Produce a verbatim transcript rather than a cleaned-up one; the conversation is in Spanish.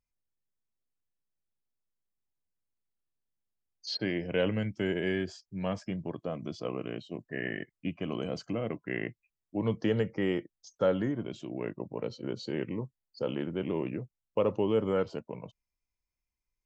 Sí, realmente es más que importante saber eso que, y que lo dejas claro, que uno tiene que salir de su hueco, por así decirlo, salir del hoyo, para poder darse a conocer.